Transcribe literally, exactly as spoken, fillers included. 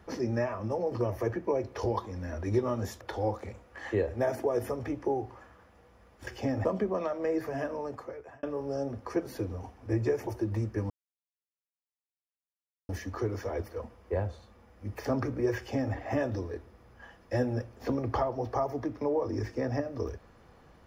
See, now, no one's going to fight. People like talking now. They get on this talking. Yeah. And that's why some people can't. Some people are not made for handling, handling criticism. They're just off the deep end once you criticize them. Yes. You, some people just can't handle it. And some of the power, most powerful people in the world, they just can't handle it.